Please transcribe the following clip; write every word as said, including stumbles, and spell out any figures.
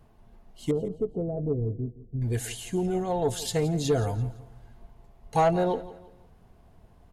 He also collaborated in The Funeral of Saint Jerome, Panel